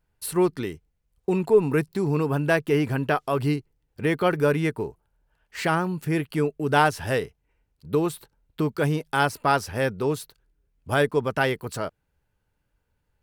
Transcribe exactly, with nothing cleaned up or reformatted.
स्रोतले उनको मृत्यु हुनुभन्दा केही घन्टा अघि रेकर्ड गरिएको 'शाम फिर क्यूँ उदास है, दोस्त तू कहीँ आस पास है दोस्त' भएको बताएको छ।